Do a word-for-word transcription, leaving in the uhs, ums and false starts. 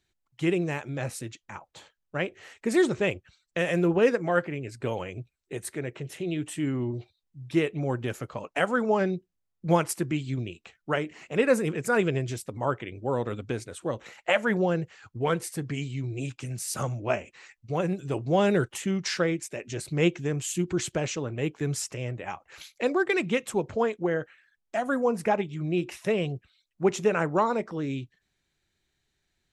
getting that message out, right? Because here's the thing, and, and the way that marketing is going, it's going to continue to get more difficult. Everyone wants to be unique, right? And it doesn't even, it's not even in just the marketing world or the business world. Everyone wants to be unique in some way. One, the one or two traits that just make them super special and make them stand out. And we're going to get to a point where everyone's got a unique thing, which then ironically